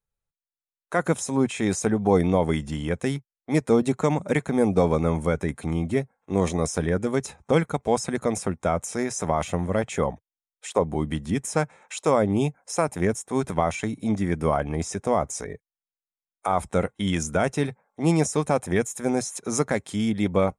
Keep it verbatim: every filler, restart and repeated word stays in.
Как и в случае с любой новой диетой, методикам, рекомендованным в этой книге, нужно следовать только после консультации с вашим врачом, чтобы убедиться, что они соответствуют вашей индивидуальной ситуации. Автор и издатель не несут ответственность за какие-либо